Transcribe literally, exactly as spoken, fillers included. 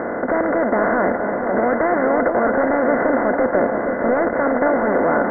ᱰᱟᱦᱟᱨ border road organisation ᱦᱚᱛᱮᱛᱮ ᱧᱮᱞ ᱥᱟᱢᱴᱟᱣ ᱦᱩᱭᱩᱜᱼᱟ।